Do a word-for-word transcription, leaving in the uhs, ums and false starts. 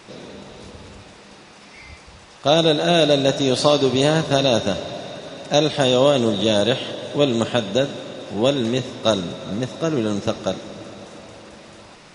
قال الآلة التي يصاد بها ثلاثة: الحيوان الجارح والمحدد والمثقل. المثقل ولا المثقل؟